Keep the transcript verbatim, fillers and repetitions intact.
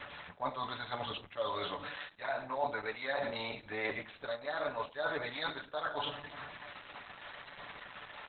¿Cuántas veces hemos escuchado eso? Ya no debería ni de extrañarnos, ya deberían de estar acostumbrados.